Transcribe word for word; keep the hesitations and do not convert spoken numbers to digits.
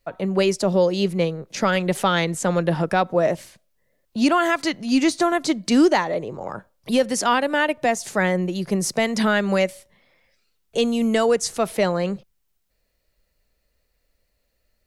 and waste a whole evening trying to find someone to hook up with. You don't have to, you just don't have to do that anymore. You have this automatic best friend that you can spend time with and you know it's fulfilling.